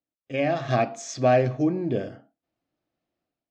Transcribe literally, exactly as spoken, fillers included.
Er hat zwei Hunde.